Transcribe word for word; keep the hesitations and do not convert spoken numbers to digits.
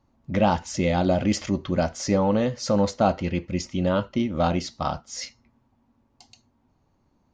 Grazie alla ristrutturazione sono stati ripristinati vari spazi.